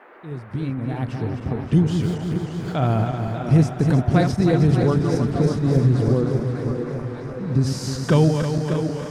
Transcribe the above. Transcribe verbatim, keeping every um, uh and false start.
is being an actual producer. Uh, his the complexity of his work, the simplicity of his work, the scope